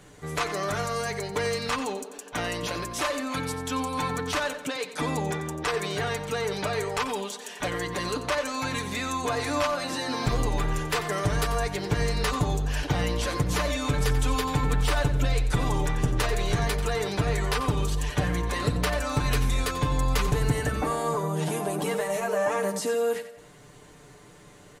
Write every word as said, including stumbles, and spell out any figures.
Fuck around like I'm brand new. I ain't tryna tell you what to do, but try to play cool. Baby, I ain't playing by your rules. Everything look better with a view. Why you always in the mood? Fuck around like I'm brand new. I ain't tryna tell you what to do, but try to play cool. Baby, I ain't playing by your rules. Everything look better with a view. You've been in the mood. You've been giving hella attitude.